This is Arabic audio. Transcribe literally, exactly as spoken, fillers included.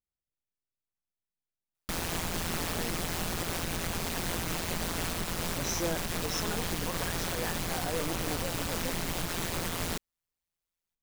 بس بس انا ممكن برضه احسها يعني، آه، ايوه ممكن ابقى اشوفها تاني.